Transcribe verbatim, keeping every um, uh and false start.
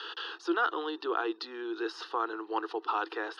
So not only do I do this fun and wonderful podcast